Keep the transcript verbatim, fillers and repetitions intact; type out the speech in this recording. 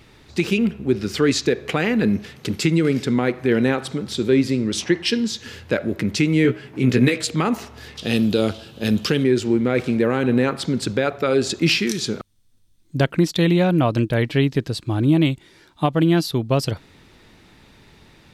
Sticking with the three-step plan and continuing to make their announcements of easing restrictions, that will continue into next month, and uh, and premiers will be making their own announcements about those issues. ਦੱਖਣੀ Australia, Northern territory ਤੇ Tasmania ਨੇ ਆਪਣੀਆਂ ਸੂਬਾ sir